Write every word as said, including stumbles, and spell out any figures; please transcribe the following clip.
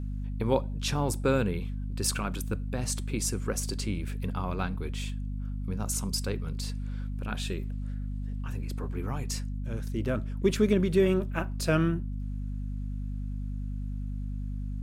In what Charles Burney described as the best piece of recitative in our language. I mean, that's some statement, but actually, I think he's probably right. Earthly Done, which we're going to be doing at... Um